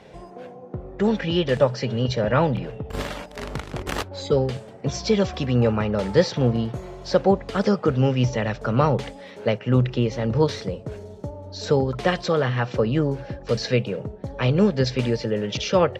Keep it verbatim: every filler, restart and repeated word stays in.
Don't create a toxic nature around you. So, instead of keeping your mind on this movie, support other good movies that have come out, like Loot Case and Bhosle. So that's all I have for you for this video. I know this video is a little short,